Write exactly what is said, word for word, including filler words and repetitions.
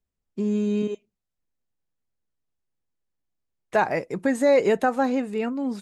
E tá, é, pois é, eu tava revendo uns